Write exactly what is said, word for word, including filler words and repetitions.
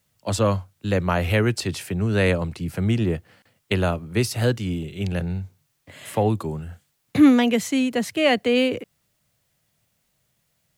og så lade MyHeritage finde ud af, om de er familie, eller hvis havde de en eller anden forudgående? Man kan sige, der sker det,